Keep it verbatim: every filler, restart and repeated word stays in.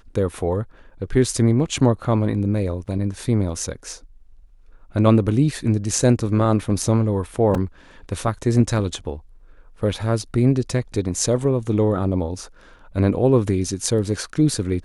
therefore, appears to me much more common in the male than in the female sex. And on the belief in the descent of man from some lower form, the fact is intelligible, for it has been detected in several of the lower animals, and in all of these it serves exclusively